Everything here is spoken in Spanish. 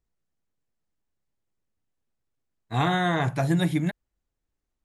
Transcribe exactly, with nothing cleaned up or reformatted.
Ah, ¿estás haciendo gimnasio?